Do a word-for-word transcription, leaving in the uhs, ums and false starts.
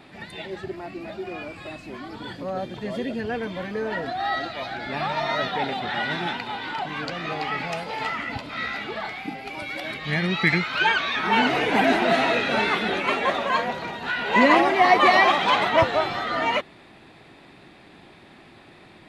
यसरी माथि माथि प्यासहरू अ त्यसरी खेल्ला न भरेले ला पेले फुटाउन यार उ पिटु ये नि आइज